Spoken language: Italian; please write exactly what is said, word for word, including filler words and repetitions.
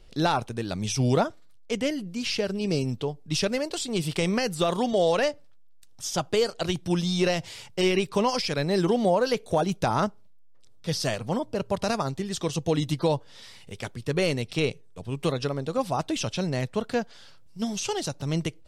l'arte della misura e del discernimento. Discernimento significa in mezzo al rumore saper ripulire e riconoscere nel rumore le qualità che servono per portare avanti il discorso politico. E capite bene che, dopo tutto il ragionamento che ho fatto, i social network non sono esattamente